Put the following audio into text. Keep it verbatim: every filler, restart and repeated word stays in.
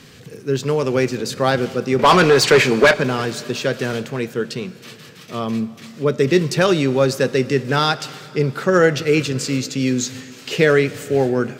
There's no other way to describe it, but the Obama administration weaponized the shutdown in twenty thirteen. Um, what they didn't tell you was that they did not encourage agencies to use carry-forward